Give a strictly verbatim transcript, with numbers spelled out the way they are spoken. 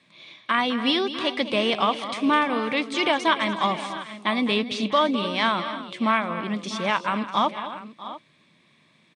I will take a day off tomorrow를 줄여서 I'm off. 나는 내일 비번이에요. tomorrow 이런 뜻이에요. I'm off.